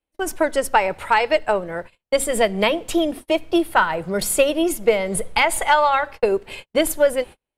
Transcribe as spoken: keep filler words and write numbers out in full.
It was purchased by a private owner. This is a nineteen fifty-five Mercedes-Benz S L R coupe. This was an